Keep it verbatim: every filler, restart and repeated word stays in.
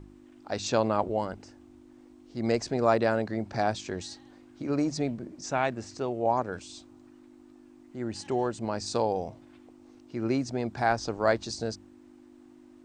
I shall not want. He makes me lie down in green pastures. He leads me beside the still waters. He restores my soul. He leads me in paths of righteousness